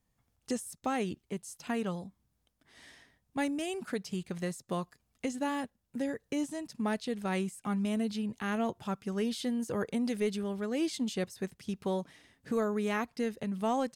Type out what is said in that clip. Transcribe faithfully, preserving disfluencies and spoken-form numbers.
despite its title. My main critique of this book is that there isn't much advice on managing adult populations or individual relationships with people who are reactive and volatile